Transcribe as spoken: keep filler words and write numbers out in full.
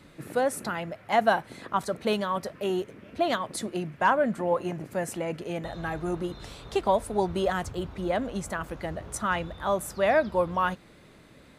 First time ever after playing out a playing out to a barren draw in the first leg in Nairobi. Kickoff will be at eight p m East African time. Elsewhere, Gor Mahia